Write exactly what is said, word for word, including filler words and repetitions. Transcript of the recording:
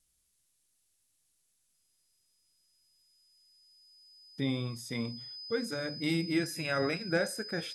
Sim, sim. Pois é, e, e assim, além dessa questão